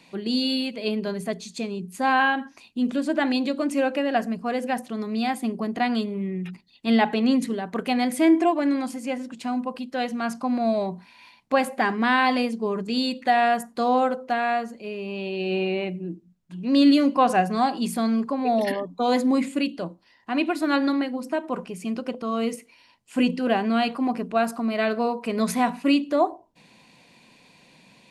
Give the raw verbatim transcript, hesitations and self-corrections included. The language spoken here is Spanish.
en donde está Chichén Itzá. Incluso también yo considero que de las mejores gastronomías se encuentran en, en la península, porque en el centro, bueno, no sé si has escuchado un poquito, es más como pues tamales, gorditas, tortas, eh, mil y un cosas, ¿no? Y son como, todo es muy frito. A mí personal no me gusta porque siento que todo es fritura, no hay como que puedas comer algo que no sea frito